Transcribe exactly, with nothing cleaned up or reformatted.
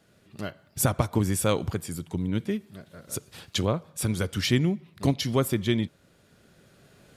Ouais. Ça n'a pas causé ça auprès de ces autres communautés. Ouais, ouais, ouais. Ça, tu vois, ça nous a touché, nous. Quand tu vois cette jeune